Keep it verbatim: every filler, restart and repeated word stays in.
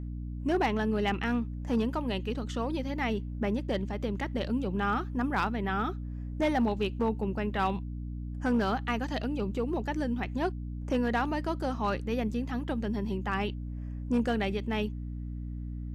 Nếu bạn là người làm ăn thì những công nghệ kỹ thuật số như thế này, bạn nhất định phải tìm cách để ứng dụng nó, nắm rõ về nó. Đây là một việc vô cùng quan trọng. Hơn nữa, ai có thể ứng dụng chúng một cách linh hoạt nhất thì người đó mới có cơ hội để giành chiến thắng trong tình hình hiện tại. Nhưng cơn đại dịch này